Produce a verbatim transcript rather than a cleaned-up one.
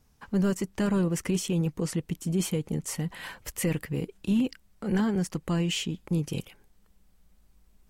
в двадцать второе воскресенье после Пятидесятницы в церкви и на наступающей неделе.